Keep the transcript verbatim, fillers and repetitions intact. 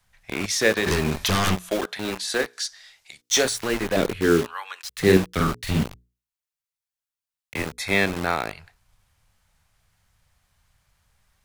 He said it in John fourteen six. He just laid it out here in Romans ten thirteen and ten nine.